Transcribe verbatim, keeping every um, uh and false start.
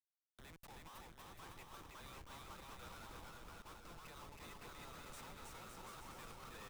ಮತ್ತು ಕೆಲವು